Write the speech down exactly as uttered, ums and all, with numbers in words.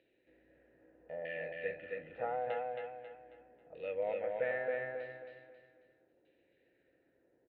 And thank you for your time. I love all my fans.